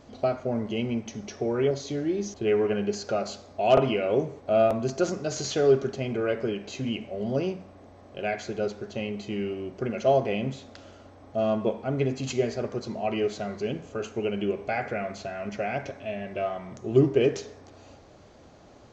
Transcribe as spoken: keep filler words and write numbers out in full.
platform gaming tutorial series. Today we're going to discuss audio. Um, this doesn't necessarily pertain directly to two D only. It actually does pertain to pretty much all games. Um, but I'm going to teach you guys how to put some audio sounds in. First we're going to do a background soundtrack and um, loop it.